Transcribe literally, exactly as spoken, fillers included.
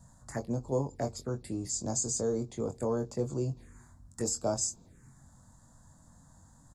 technical expertise necessary to authoritatively discuss